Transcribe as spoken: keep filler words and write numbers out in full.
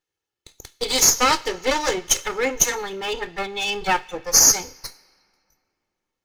It is thought the village originally may have been named after the saint.